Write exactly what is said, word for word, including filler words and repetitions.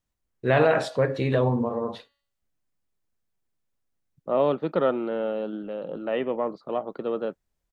لا لا، سكواد تقيل أول مرة دي. اه الفكرة ان اللعيبة بعد صلاح وكده بدأت